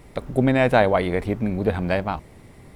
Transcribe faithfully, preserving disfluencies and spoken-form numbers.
แต่กูไม่แน่ใจว่าอีกอาทิตย์หนึ่งกูจะทำได้เปล่า